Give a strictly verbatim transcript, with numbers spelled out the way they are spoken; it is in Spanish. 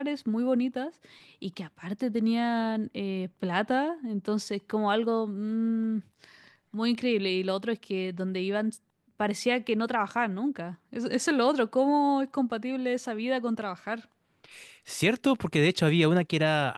muy bonitas y que aparte tenían eh, plata, entonces como algo mm, muy increíble. Y lo otro es que donde iban parecía que no trabajaban nunca. Eso, eso es lo otro, ¿cómo es compatible esa vida con trabajar? ¿Cierto? Porque de hecho había una que era